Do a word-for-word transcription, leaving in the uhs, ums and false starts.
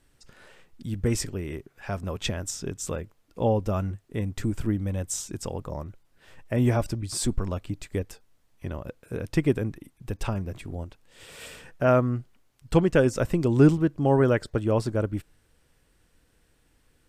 you basically have no chance. It's like all done in two, three minutes. It's all gone. And you have to be super lucky to get, you know, a, a ticket and the time that you want. Um, Tomita is, I think, a little bit more relaxed, but you also got to be